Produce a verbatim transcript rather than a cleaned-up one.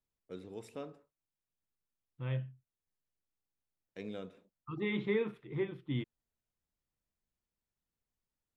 Also Russland, Nein. England, Also ich hilf, hilf dir.